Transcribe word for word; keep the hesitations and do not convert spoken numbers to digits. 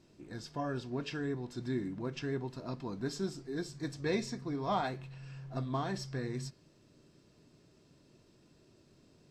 as far as what you're able to do, what you're able to upload. This is it's, it's basically like a MySpace